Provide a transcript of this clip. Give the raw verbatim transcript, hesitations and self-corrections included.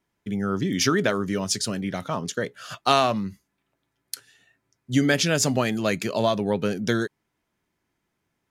reading your review. You should read that review on six oh indie dot com. It's great. Um, you mentioned at some point, like a lot of the world, but there